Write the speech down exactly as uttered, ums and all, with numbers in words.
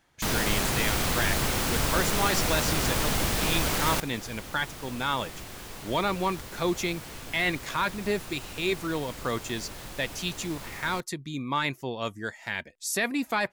Journey and stay on track with personalized lessons that help you gain confidence and a practical knowledge, one-on-one coaching, and cognitive behavioral approaches that teach you how to be mindful of your habits. seventy-five